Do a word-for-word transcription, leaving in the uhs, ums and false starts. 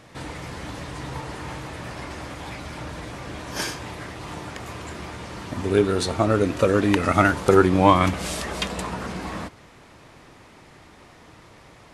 I believe there's one hundred thirty or one hundred thirty-one.